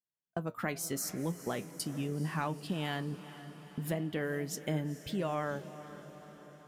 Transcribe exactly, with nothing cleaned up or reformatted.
of a crisis look like to you, and how can vendors and P R